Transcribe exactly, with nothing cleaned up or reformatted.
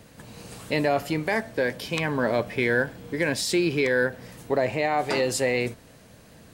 And uh, if you back the camera up here, you're going to see here what I have is a